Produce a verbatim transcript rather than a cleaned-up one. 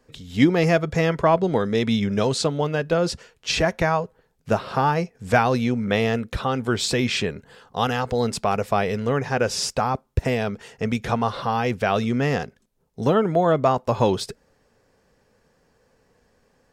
You may have a P A M problem, or maybe you know someone that does. Check out the High Value Man Conversation on Apple and Spotify and learn how to stop P A M and become a high value man. Learn more about the host